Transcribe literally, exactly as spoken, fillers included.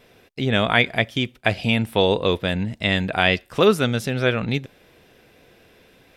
you know, I, I keep a handful open and I close them as soon as I don't need them.